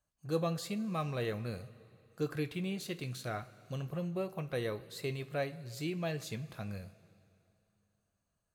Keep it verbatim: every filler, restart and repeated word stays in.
गोबांसिन मामलायावनो, गोख्रैथिनि सेटिंग्सा मोनफ्रोमबो घन्टायाव से निफ्राय जि माइलसिम थाङो।